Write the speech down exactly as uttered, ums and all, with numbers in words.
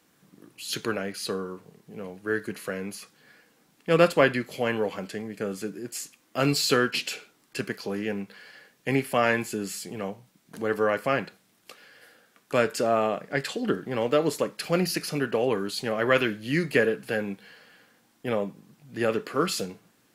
super nice or, you know, very good friends. You know, that's why I do coin roll hunting, because it, it's unsearched typically, and any finds is, you know, whatever I find. But uh, I told her, you know, that was like twenty-six hundred dollars. You know, I'd rather you get it than, you know, the other person.